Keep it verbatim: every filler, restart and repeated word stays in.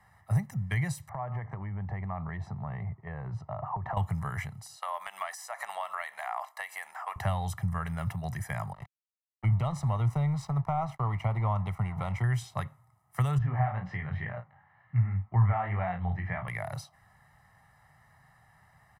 I think the biggest project that we've been taking on recently is uh, hotel conversions. So I'm in my second one right now, taking hotels, converting them to multifamily. We've done some other things in the past where we tried to go on different adventures. Like, for those who haven't seen us yet, mm-hmm. we're value-add multifamily guys.